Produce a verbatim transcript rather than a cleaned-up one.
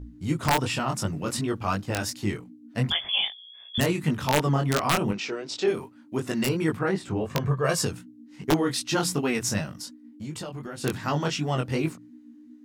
You call the shots on what's in your podcast queue. And I can't. Now you can call them on your auto insurance too with the Name Your Price tool from Progressive. It works just the way it sounds. You tell Progressive how much you want to pay for